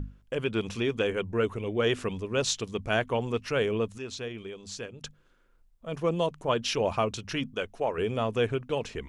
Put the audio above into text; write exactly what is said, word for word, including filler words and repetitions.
Evidently they had broken away from the rest of the pack on the trail of this alien scent, and were not quite sure how to treat their quarry now they had got him.